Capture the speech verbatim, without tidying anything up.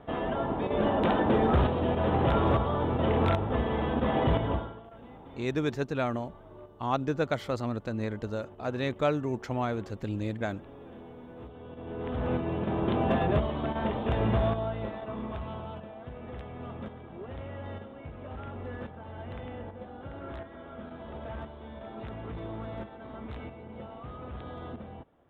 ഏത് വിധത്തിലാണോ ആദ്യത്തെ കർഷക സമരത്തെ നേരിട്ടത് അതിനേക്കാൾ രൂക്ഷമായ വിധത്തിൽ നേരിടാൻ